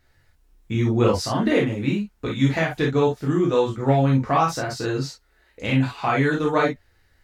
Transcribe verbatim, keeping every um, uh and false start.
You will someday maybe, but you have to go through those growing processes and hire the right